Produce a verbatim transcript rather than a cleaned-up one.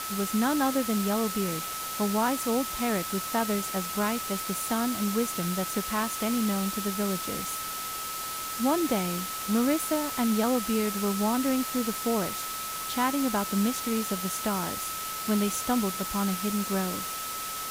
was none other than Yellowbeard, a wise old parrot with feathers as bright as the sun and wisdom that surpassed any known to the villagers. One day, Marissa and Yellowbeard were wandering through the forest, chatting about the mysteries of the stars, when they stumbled upon a hidden grove.